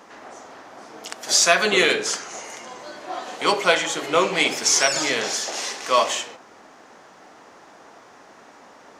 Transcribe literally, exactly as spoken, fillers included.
For seven years. Your pleasure to have known me for seven years. Gosh.